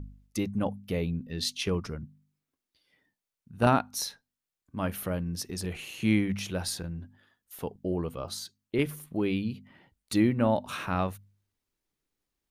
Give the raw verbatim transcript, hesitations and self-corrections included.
did not gain as children. That, my friends, is a huge lesson for all of us. If we do not have